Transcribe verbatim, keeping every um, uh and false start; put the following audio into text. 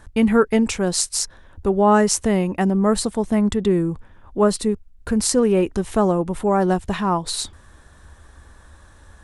In her interests, the wise thing and the merciful thing to do was to conciliate the fellow before I left the house.